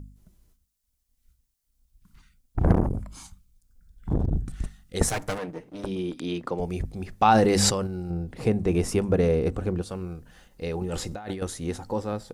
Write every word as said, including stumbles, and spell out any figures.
Exactamente. Y, y como mis, mis padres son gente que siempre, por ejemplo, son eh, universitarios y esas cosas,